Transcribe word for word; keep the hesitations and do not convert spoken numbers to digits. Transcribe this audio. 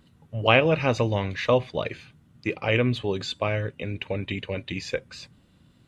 While it has a long shelf life, the items will expire in twenty twenty-six.